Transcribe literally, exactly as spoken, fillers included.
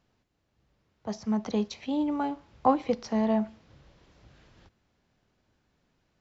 посмотреть фильмы офицеры